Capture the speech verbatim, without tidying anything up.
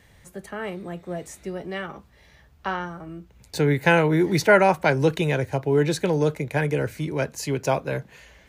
It's the time. Like, let's do it now. Um, so we kind of, we, we start off by looking at a couple. We were just going to look and kind of get our feet wet, see what's out there.